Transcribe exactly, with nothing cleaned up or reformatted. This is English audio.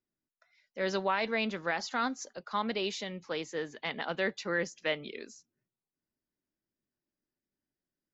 There is a wide range of restaurants, accommodation places and other tourist venues.